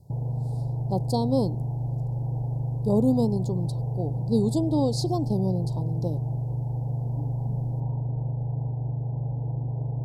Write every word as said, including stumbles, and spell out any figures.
낮잠은 여름에는 좀 잤고, 근데 요즘도 시간 되면은 자는데